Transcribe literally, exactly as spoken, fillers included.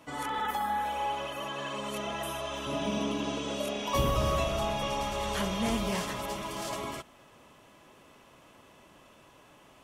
Amelia.